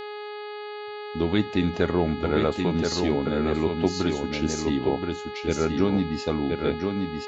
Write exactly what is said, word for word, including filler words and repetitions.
Dovette interrompere Dovette la sua missione nell'ottobre successivo, successivo per ragioni di salute. Per ragioni di